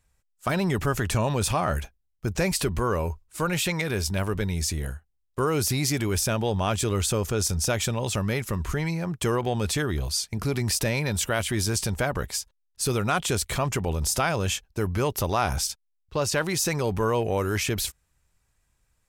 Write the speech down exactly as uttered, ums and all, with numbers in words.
Finding your perfect home was hard, but thanks to Burrow, furnishing it has never been easier. Burrow's easy-to-assemble modular sofas and sectionals are made from premium, durable materials, including stain and scratch-resistant fabrics. So they're not just comfortable and stylish, they're built to last. Plus, every single Burrow order ships